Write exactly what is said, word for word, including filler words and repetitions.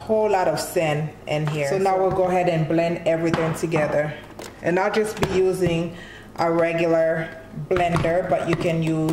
whole lot of sand in here. So now we'll go ahead and blend everything together. And I'll just be using a regular blender, but you can use